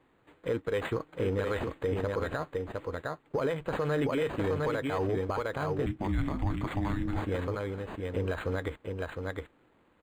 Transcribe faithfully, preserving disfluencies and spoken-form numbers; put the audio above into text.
el precio tiene resistencia por acá, resistencia por acá. ¿Cuál es esta zona de liquidez? Si ven por acá, hubo por acá, hubo, esta zona viene siendo en la zona que en la zona que